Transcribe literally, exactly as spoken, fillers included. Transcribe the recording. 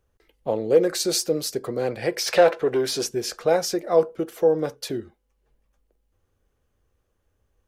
On Linux systems, the command hexcat produces this classic output format too.